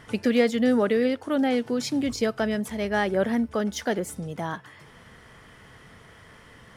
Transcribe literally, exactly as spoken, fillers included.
빅토리아주는 월요일 코로나십구 신규 지역 감염 사례가 열한 건 추가됐습니다.